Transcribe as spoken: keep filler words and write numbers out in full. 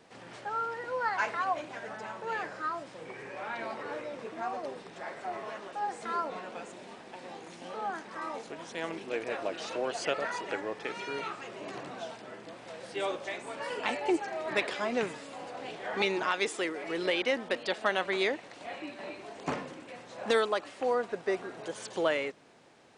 I think they have it down there. You probably should drive through again. Let's see one of us. So did you say how many? They have like four setups that they rotate through? See all the penguins? I think they kind of, I mean, obviously related, but different every year. There are like four of the big displays.